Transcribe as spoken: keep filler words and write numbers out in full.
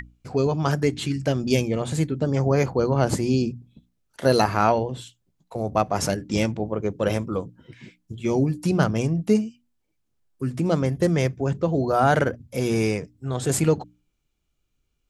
juegos más de chill también. Yo no sé si tú también juegues juegos así relajados, como para pasar el tiempo, porque por ejemplo, yo últimamente, últimamente me he puesto a jugar, eh, no sé si lo